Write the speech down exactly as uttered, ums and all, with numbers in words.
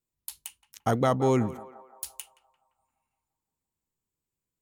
Agbábọ́ọ̀lù.